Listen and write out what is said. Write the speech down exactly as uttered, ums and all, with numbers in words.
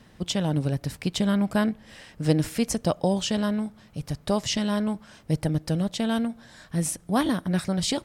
שלנו ולתפקיד שלנו כאן, ונפיץ את האור שלנו, את הטוב שלנו, ואת המתנות שלנו, אז וואלה, אנחנו נשאיר